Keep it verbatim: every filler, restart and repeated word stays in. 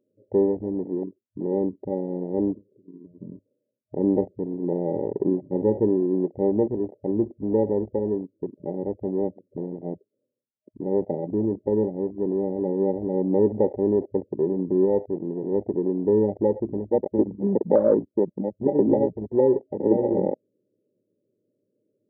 مثلا لو أنت عندك عندك الحاجات المقومات اللي تخليك اللعبة دي فعلا تبقى رقم واحد في الألعاب، اللي هو تعديل البادل هيفضل يعلى ويعلى لما يبدأ كمان يدخل في الأولمبيات والبطولات الأولمبية هتلاقي في تنافسات بقى يصير تنافسات اللي هتلاقي